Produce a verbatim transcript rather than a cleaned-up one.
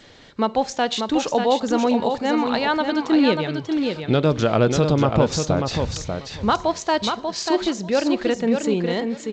Ma powstać ma tuż powstać, obok, tuż za moim obok, oknem, za moim a ja nawet o tym, ja nie, wiem. Nawet o tym nie wiem. No dobrze, ale co, no to, dobrze, ma ale co to ma powstać? Ma powstać, ma powstać suchy zbiornik retencyjny,